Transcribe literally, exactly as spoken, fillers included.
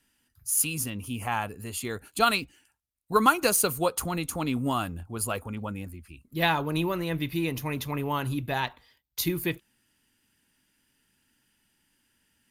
season he had this year. Johnny, remind us of what twenty twenty-one was like when he won the M V P. Yeah, when he won the M V P in twenty twenty-one, he bat two fifty.